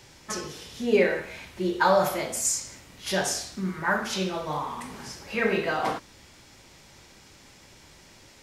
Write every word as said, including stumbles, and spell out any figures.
To hear the elephants just marching along. So here we go.